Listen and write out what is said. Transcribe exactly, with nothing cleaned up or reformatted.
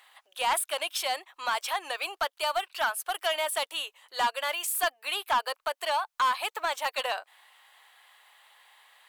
Gas connection माझ्या नवीन पत्त्यावर transfer करण्यासाठी लागणारी सगळी कागदपत्र आहेत माझ्याकडं.